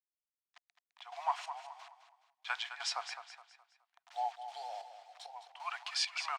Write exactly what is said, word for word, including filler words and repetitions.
De alguma forma, já devia saber, numa altura, numa altura que simplesmente